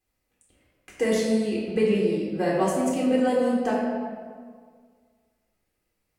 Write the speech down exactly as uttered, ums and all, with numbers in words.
kteří bydlí ve vlastnickém bydlení, tak